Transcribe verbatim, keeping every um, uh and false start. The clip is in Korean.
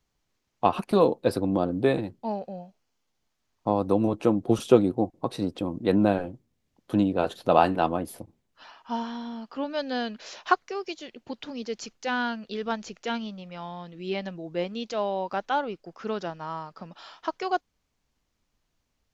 아, 학교에서 근무하는데, 어, 어. 어, 너무 좀 보수적이고, 확실히 좀 옛날 분위기가 아직도 다 많이 남아있어. 아, 그러면은 학교 기준, 보통 이제 직장, 일반 직장인이면 위에는 뭐 매니저가 따로 있고 그러잖아. 그럼 학교